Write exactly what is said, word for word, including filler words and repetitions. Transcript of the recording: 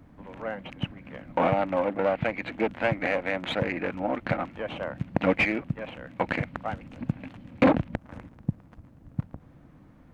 little ranch this weekend. Well, I know it, but I think it's a good thing to have him say he doesn't want to come. Yes, sir. Don't you? Yes, sir. Okay. Bye.